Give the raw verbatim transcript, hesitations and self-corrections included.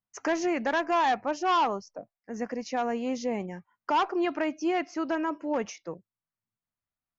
– Скажи, дорогая, пожалуйста, – закричала ей Женя, – как мне пройти отсюда на почту?